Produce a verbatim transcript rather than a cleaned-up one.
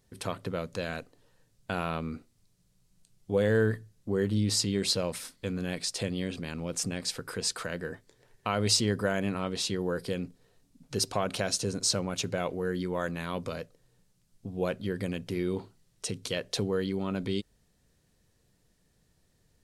We've talked about that. Um, where where do you see yourself in the next ten years, man? What's next for Chris Kreger? Obviously you're grinding, obviously you're working. This podcast isn't so much about where you are now, but what you're going to do to get to where you want to be.